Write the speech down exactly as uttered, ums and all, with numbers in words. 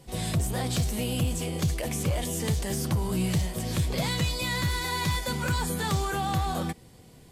значит видит, как сердце тоскует. Для меня это просто урок.